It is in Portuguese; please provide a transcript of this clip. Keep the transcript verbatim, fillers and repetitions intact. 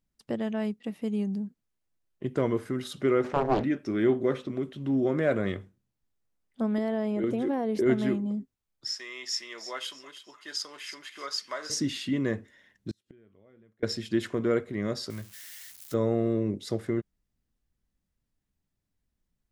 Super-herói preferido? Então, meu filme de super-herói favorito, eu gosto muito do Homem-Aranha. Homem-Aranha. Eu, Tem di- vários eu também, digo, né? sim, sim, eu gosto muito porque são os filmes que eu assi- mais assisti, né? De super-herói, eu lembro que eu assisti desde quando eu era criança, né? Então, são filmes